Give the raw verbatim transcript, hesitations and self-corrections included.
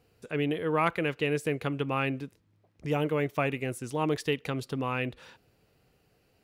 I mean, Iraq and Afghanistan come to mind. The ongoing fight against Islamic State comes to mind.